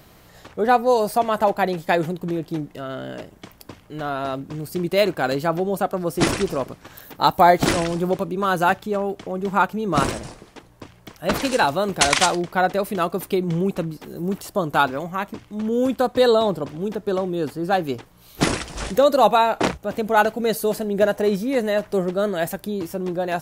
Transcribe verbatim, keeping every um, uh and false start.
Eu já vou só matar o carinha que caiu junto comigo aqui uh, na, no cemitério, cara. E já vou mostrar pra vocês aqui, tropa. A parte onde eu vou pra Bimazak, é o, onde o hack me mata, né? Aí eu fiquei gravando, cara, tá, o cara até o final que eu fiquei muito, muito espantado. É um hack muito apelão, tropa, muito apelão mesmo, vocês vão ver. Então, tropa, a, a temporada começou, se não me engano, há três dias, né? Eu tô jogando, essa aqui, se não me engano, é a